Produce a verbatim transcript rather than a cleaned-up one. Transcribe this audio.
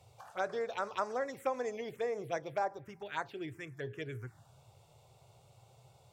Uh, dude, I'm, I'm learning so many new things, like the fact that people actually think their kid is the